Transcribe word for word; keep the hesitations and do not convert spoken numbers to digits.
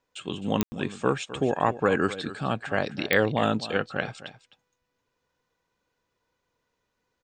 This was one of the first tour operators to contract the airline's aircraft.